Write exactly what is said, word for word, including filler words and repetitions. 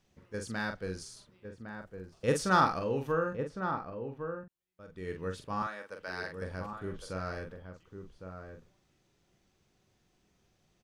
This map is, this map is, it's not over. It's not over. But dude, we're spawning at the back. They have coop side. They have coop side.